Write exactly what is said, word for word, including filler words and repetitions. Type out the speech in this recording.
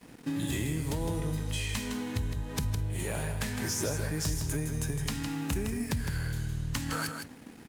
Ліворуч, як захистити тих,